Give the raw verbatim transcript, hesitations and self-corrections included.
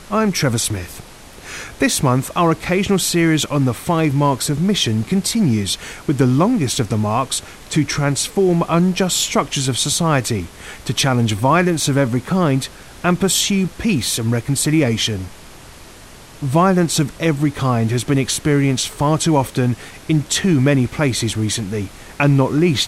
I'm Trevor Smith. This month, our occasional series on the five marks of mission continues, with the longest of the marks to transform unjust structures of society, to challenge violence of every kind, and pursue peace and reconciliation. Violence of every kind has been experienced far too often in too many places recently, and not least